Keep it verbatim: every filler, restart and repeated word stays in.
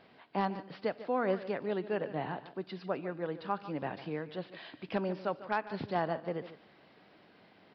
And step four is get really good at that, which is what you're really talking about here, just becoming so practiced at it that it's